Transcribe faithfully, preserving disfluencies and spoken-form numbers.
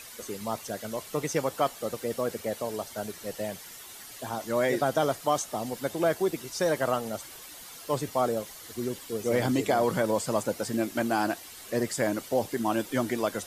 siinä matsia. No, toki siellä voit katsoa, että okei, toi tekee tollasta ja nyt me teen tähän Joo, ei... jotain tällaista vastaan, mutta ne tulee kuitenkin selkärangasta tosi paljon juttuja. Joo, eihän mikään urheilu ole sellaista, että sinne mennään erikseen pohtimaan jonkinlaista